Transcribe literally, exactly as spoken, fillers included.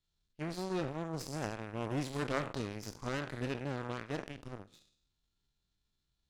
Here's only a harmless lad, and while these were dark days, a crime committed now might yet be punished.